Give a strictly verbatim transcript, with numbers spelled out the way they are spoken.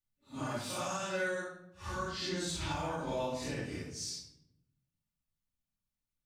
My father purchased Powerball tickets.